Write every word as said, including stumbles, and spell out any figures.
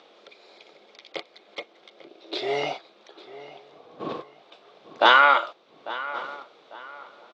Okay. Ah.